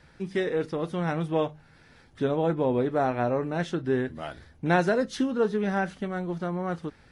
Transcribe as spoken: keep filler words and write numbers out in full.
اینکه ارتباطتون هنوز با جناب آقای بابایی برقرار نشده. بله. نظرت چی بود راجع به این حرفی که من گفتم محمد؟